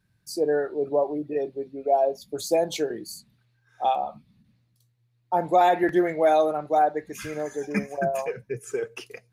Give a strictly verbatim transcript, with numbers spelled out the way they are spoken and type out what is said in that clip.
consider with what we did with you guys for centuries. Um, I'm glad you're doing well, and I'm glad the casinos are doing well. It's okay.